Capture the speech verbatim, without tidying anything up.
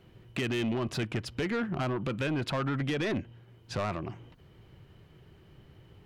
get in once it gets bigger. I don't, but then it's harder to get in. So I don't know.